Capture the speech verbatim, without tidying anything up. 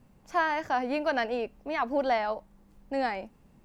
ใช่ค่ะยิ่งกว่านั้นอีกไม่อยากพูดแล้วเหนื่อย